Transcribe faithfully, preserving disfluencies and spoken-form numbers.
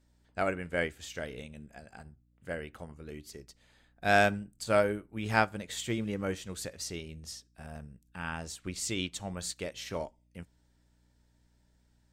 That would have been very frustrating and, and, and very convoluted. Um, so we have an extremely emotional set of scenes um, as we see Thomas get shot. In